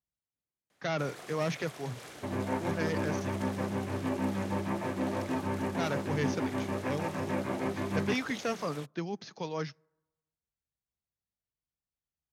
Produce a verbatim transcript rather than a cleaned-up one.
Cara, eu acho que é correr. Correr é assim. Cara, correr é excelente. É, um... é bem o que a gente tava falando, é um terror psicológico